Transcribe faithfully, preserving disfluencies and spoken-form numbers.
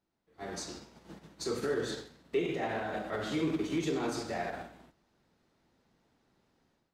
privacy. So first, big data are huge, huge amounts of data